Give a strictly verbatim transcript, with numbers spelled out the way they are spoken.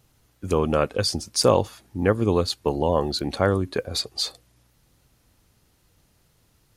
Though not essence itself, nevertheless belongs entirely to essence.